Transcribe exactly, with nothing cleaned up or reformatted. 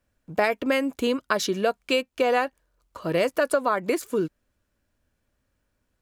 Batman theme आशिल्लो cake केल्यार खरेंच ताचो वाडदीस फुलतलो.